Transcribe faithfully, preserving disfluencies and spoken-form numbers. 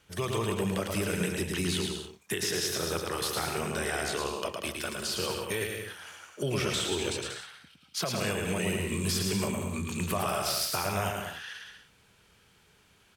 Godoni bombardirani gdje blizu, te sestra zapravo stane onda jazo, pa pita me sve, ok, užas, užas. Samo evo moji, mislim imam dva stana,